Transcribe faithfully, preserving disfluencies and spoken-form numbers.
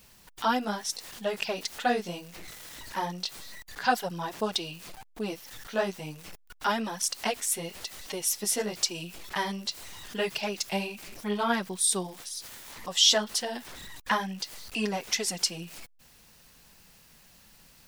I must locate clothing and cover my body with clothing. I must exit this facility and locate a reliable source of shelter and electricity.